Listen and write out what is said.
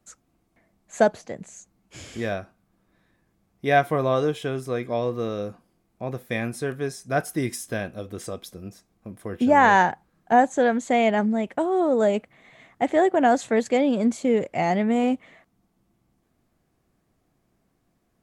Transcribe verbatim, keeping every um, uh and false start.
substance. Yeah. Yeah, for a lot of those shows, like all the all the fan service, that's the extent of the substance, unfortunately. Yeah, that's what I'm saying. I'm like, oh, like, I feel like when I was first getting into anime,